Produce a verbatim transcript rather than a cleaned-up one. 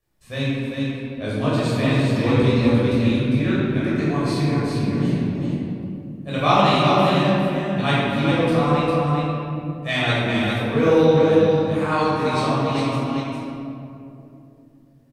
Think, think, as much as fans enjoy being able to be Peter, I think they want to see what seniors. And if I'm an Eagle fan, and I can feel Tommy, Tommy, and I can, I can real, real, how these on these